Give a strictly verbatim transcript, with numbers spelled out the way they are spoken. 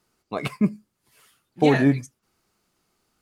Like, poor yeah, dude.